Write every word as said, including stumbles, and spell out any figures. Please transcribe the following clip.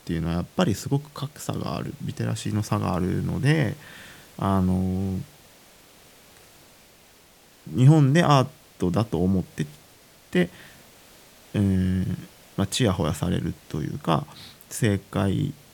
っていうのはやっぱりすごく格差がある、リテラシーの差があるので、あの日本でアートだと思ってて、えーまあ、ちやほやされるというか、正解